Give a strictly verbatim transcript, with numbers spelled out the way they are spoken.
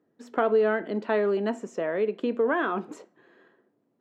probably aren't entirely necessary to keep around.